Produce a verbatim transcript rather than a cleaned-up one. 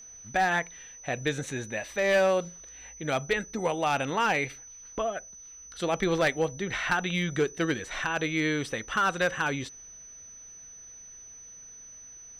back, had businesses that failed. You know, I've been through a lot in life, but so a lot of people's like, well, dude, how do you get through this? How do you stay positive? How you